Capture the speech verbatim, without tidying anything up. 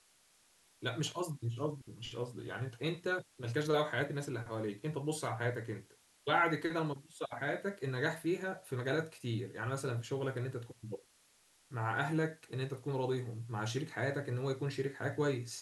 لا مش قصدي مش قصدي مش قصدي يعني انت انت مالكش دعوه بحياه الناس اللي حواليك، انت تبص على حياتك انت. بعد كده لما تبص على حياتك، النجاح فيها في مجالات كتير، يعني مثلا في شغلك ان انت تكون راضي، مع اهلك ان انت تكون راضيهم، مع شريك حياتك ان هو يكون شريك حياه كويس.